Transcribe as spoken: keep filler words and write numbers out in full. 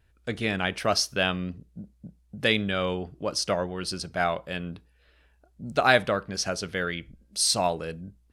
again, I trust them. They know what Star Wars is about, and The Eye of Darkness has a very solid